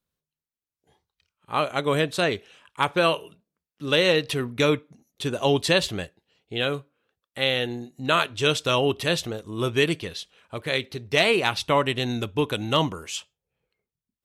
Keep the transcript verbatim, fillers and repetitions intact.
I'll, I'll go ahead and say, I felt led to go to the Old Testament, you know, and not just the Old Testament, Leviticus. Okay, today I started in the book of Numbers.